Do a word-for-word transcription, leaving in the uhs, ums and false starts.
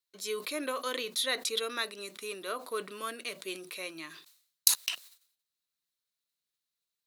jiw kendo orit ratiro mag nyithindo kod mon e piny Kenya.